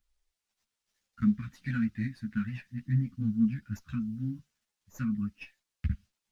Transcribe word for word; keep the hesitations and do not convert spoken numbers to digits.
Comme particularité, ce tarif est uniquement vendu à Strasbourg et Sarrebruck.